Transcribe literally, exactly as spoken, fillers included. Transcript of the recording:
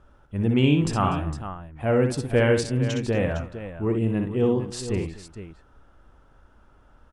In the meantime, Herod's affairs in Judea were in an ill state.